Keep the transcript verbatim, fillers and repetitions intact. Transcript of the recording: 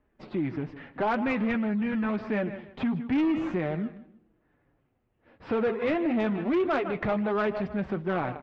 Jesus. God made him who knew no sin to be sin, so that in him we might become the righteousness of God.